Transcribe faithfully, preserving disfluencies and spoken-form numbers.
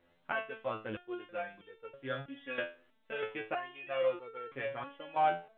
حد فاصله پل زنگوله تا سیاه میشه. که سنگین در آزادراه تهران شمال